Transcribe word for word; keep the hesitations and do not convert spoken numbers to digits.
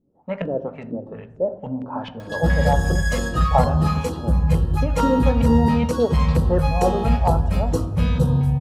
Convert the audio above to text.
Ne kadar çok hizmet verirse onun karşılığında o kadar çok para kazanır. Bir kurumda memnuniyeti ve pahalılığın altına